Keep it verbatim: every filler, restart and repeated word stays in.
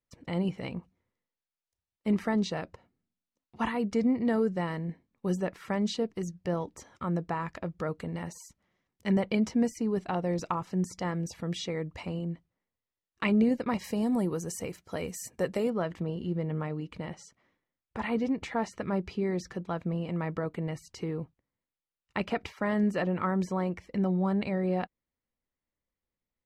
anything. In friendship, what I didn't know then was that friendship is built on the back of brokenness, and that intimacy with others often stems from shared pain. I knew that my family was a safe place, that they loved me even in my weakness, but I didn't trust that my peers could love me in my brokenness too. I kept friends at an arm's length in the one area